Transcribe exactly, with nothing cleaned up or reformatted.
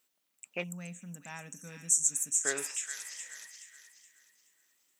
Getting away from the bad or the good. This is just the truth.